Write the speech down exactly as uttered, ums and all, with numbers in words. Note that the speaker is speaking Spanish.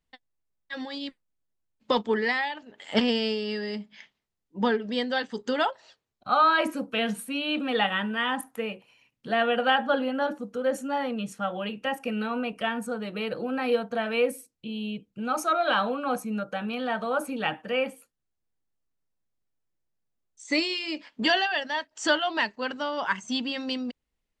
muy popular, eh, Volviendo al futuro. Ay, súper sí, me la ganaste. La verdad, Volviendo al futuro es una de mis favoritas que no me canso de ver una y otra vez. Y no solo la uno, sino también la dos y la tres. Sí, yo la verdad solo me acuerdo así bien, bien, bien.